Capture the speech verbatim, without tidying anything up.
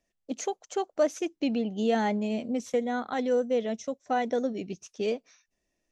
E, çok çok basit bir bilgi yani. Mesela aloe vera çok faydalı bir bitki.